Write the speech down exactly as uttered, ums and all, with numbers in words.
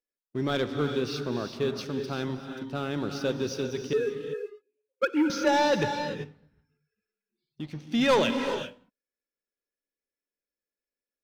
We might have heard this from our kids from time to time, or said this as a kid. But you said! You can feel it.